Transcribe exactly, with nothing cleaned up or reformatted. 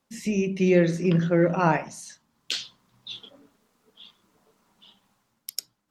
see tears in her eyes.